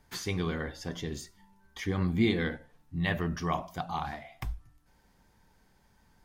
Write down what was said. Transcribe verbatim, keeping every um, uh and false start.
singular, such as triumvir, never drop the I.